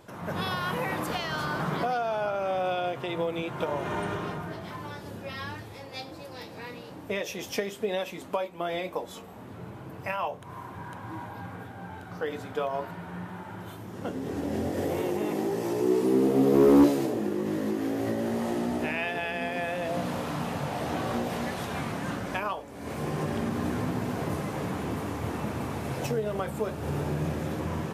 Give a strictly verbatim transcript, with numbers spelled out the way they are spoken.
Ah, her tail. Ah, que bonito. On the ground and then she went running. Yeah, she's chased me, now she's biting my ankles. Ow. Crazy dog. Ow. Chewing on my foot.